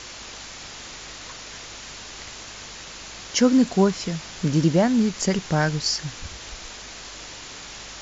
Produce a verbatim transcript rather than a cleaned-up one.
черный кофе деревянный царь паруса.